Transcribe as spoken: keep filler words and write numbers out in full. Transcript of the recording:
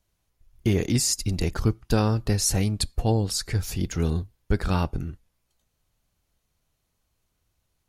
Er ist in der Krypta der Saint Paul's Cathedral begraben.